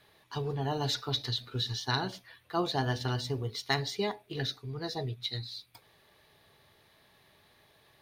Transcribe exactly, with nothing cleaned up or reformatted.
Abonarà les costes processals causades a la seua instància i les comunes a mitges.